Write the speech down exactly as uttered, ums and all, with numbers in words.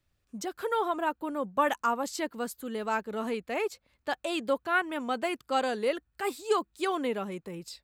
जखनो हमरा कोनो बड़ आवश्यक वस्तु लेबाक रहैत अछि तँ एहि दोकानमे मदति करय लेल कहियो क्यो नहि रहैत अछि।